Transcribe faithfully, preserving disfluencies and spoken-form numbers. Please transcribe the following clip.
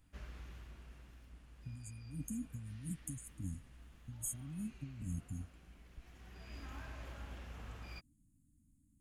Desemboca en el llac Caspí, on forma un delta.